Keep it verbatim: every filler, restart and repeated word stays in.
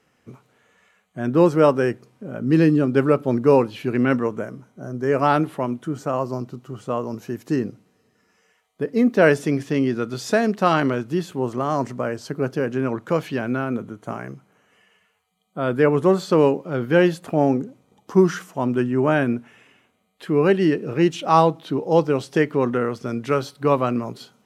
And those were the uh, Millennium Development Goals, if you remember them. And they ran from two thousand to two thousand fifteen. The interesting thing is at the same time as this was launched by Secretary General Kofi Annan at the time, uh, there was also a very strong push from the U N to really reach out to other stakeholders than just governments